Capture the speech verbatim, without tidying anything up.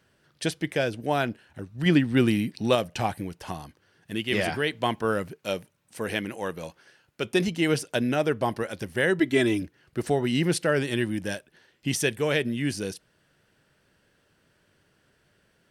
just because, one, I really, really loved talking with Tom. And he gave yeah. us a great bumper of, of for him in Orville. But then he gave us another bumper at the very beginning, before we even started the interview, that he said, go ahead and use this.